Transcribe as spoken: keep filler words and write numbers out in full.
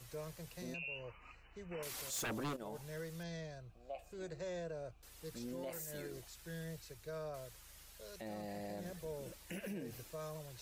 Duncan Campbell, he was an ordinary man who had had an extraordinary Nephew. experience of God. Uh, Duncan uh, Campbell made the following